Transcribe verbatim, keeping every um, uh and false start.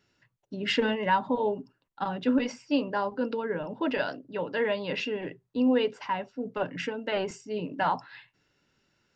提升，然后呃就会吸引到更多人，或者有的人也是因为财富本身被吸引到，